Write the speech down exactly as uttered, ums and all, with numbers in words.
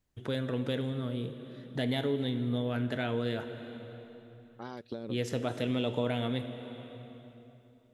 pueden romper uno y dañar uno y no va a entrar a la bodega. Ah, claro. Y ese pastel me lo cobran a mí.